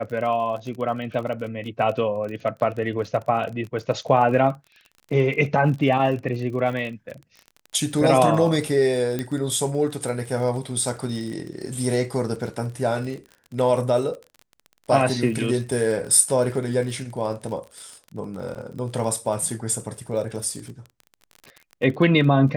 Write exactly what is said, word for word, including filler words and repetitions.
però sicuramente avrebbe meritato di far parte di questa, pa- di questa squadra e, e tanti altri sicuramente. Cito un altro Però nome che- di cui non so molto, tranne che aveva avuto un sacco di, di record per tanti anni, Nordal, ah parte di un sì, giusto. tridente storico degli anni cinquanta, ma non, eh, non trova spazio in questa particolare classifica. E quindi manca